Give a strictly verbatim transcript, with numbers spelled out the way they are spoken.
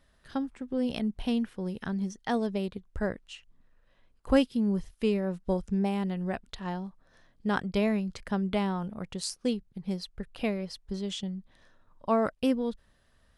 comfortably and painfully on his elevated perch, quaking with fear of both man and reptile, not daring to come down or to sleep in his precarious position, or able